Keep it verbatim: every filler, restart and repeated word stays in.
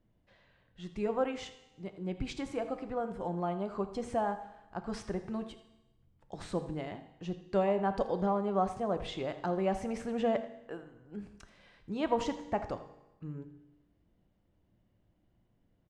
Že ty hovoríš, ne, nepíšte si ako keby len v online, choďte sa ako stretnúť osobne, že to je na to odhalenie vlastne lepšie, ale ja si myslím, že nie vo všetkých takto.